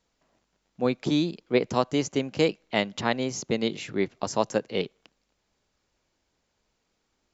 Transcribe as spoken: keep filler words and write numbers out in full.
Mui Kee Red Tortoise Steamed Cake and Chinese Spinach with Assorted Egg